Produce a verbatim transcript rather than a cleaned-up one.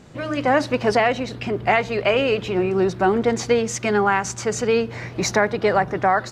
It really does, because as you can, as you age, you know, you lose bone density, skin elasticity. You start to get like the dark